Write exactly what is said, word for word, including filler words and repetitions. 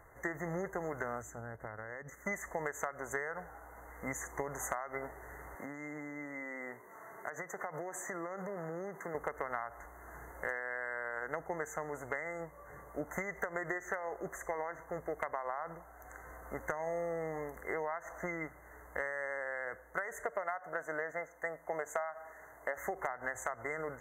teve muita mudança, né, cara? É difícil começar do zero, isso todos sabem, e a gente acabou oscilando muito no campeonato. É, não começamos bem, o que também deixa o psicológico um pouco abalado. Então, eu acho que é, para esse campeonato brasileiro a gente tem que começar é, focado, né, sabendo